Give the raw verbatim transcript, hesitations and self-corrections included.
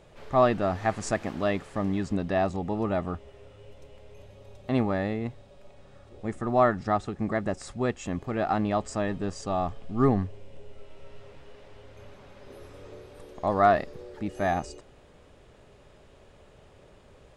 Probably the half a second lag from using the dazzle, but whatever. Anyway, wait for the water to drop so we can grab that switch and put it on the outside of this uh, room. Alright, be fast.